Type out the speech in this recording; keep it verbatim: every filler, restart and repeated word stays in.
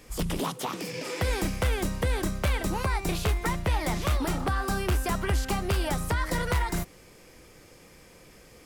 Секретик. Тыр-тыр-тыр-тыр, матерщик пропеллер. Мы балуемся плюшками, сахар на рак.